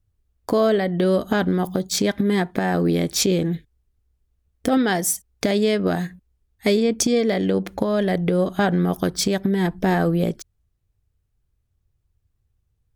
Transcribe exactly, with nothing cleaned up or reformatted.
Kor lado ot moko cik me apar wiye acel Thomas Tayebwa aye tye lalup kor lado ot moko cik me apar wiye acel